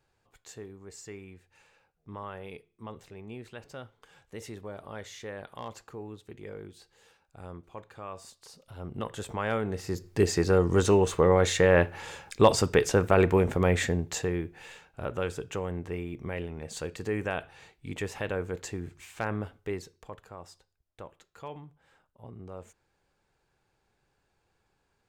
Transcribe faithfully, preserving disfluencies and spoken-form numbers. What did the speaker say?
to receive my monthly newsletter. This is where I share articles, videos, um, podcasts, um, not just my own. This is this is a resource where I share lots of bits of valuable information to uh, those that join the mailing list. So to do that, you just head over to fam biz podcast dot com on the